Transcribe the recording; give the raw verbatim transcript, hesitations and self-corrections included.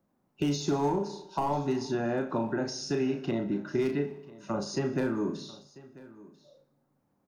He shows how visual complexity can be created from simple rules.